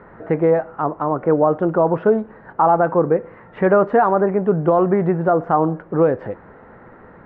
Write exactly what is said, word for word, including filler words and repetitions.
থেকে আমাকে ওয়ালটনকে অবশ্যই আলাদা করবে সেটা হচ্ছে আমাদের কিন্তু ডলবি ডিজিটাল সাউন্ড রয়েছে।